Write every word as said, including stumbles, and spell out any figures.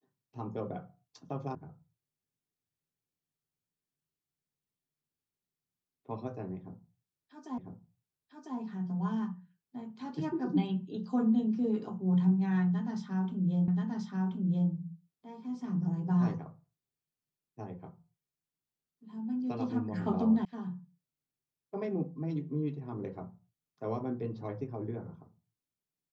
ทำตัวแบบซ่าๆครับพอเข้าใจไหมครับเข้าใจครับเข้าใจค่ะแต่ว่าในถ้าเทียบกับในอีกคนหนึ่งคือโอ้โหทำงานตั้งแต่เช้าถึงเย็นตั้งแต่เช้าถึงเย็นได้แค่สามร้อยบาทใช่ครับใช่ครับถ้ามันยุสำหรับมุมติธรรมกับเขาตรงไหนมองของเราอะค่ะก็ไม่มุมไม่ไม่ยุติธรรมเลยครับแต่ว่ามันเป็นช้อยที่เขาเลือกอะครับ